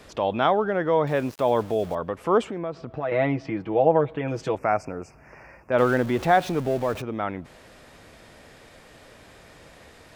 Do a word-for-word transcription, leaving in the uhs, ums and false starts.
Installed. Now we're going to go ahead and install our bull bar, but first we must apply anti-seize to all of our stainless steel fasteners that are going to be attaching the bull bar to the mounting.